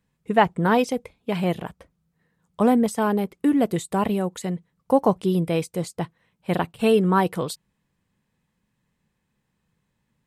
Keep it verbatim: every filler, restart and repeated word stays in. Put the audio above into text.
Hyvät naiset ja herrat, olemme saaneet yllätystarjouksen koko kiinteistöstä herra Kane Michaels.